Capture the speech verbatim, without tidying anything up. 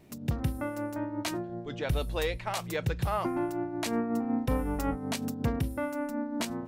But you have to play it comp. You have to comp.